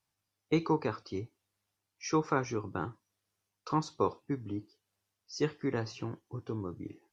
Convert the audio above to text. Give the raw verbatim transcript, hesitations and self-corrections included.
Écoquartier, chauffage urbain, transports publics, circulation automobile.